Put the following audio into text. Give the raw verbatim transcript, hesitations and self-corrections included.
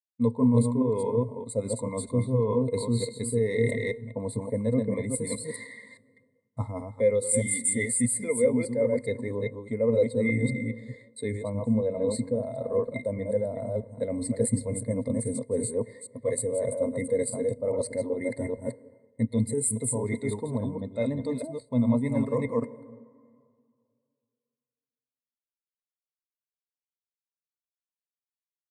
No conozco, o sea, desconozco eso, esos, ese, como subgénero que me dices. Ajá, pero sí, sí, sí, sí lo voy a buscar porque te digo, yo la verdad soy, soy fan como de la música rock y también de la, de la música sinfónica, entonces pues me parece bastante interesante para buscarlo ahorita. Entonces, ¿tu favorito es como el metal entonces? Bueno, más bien el rock.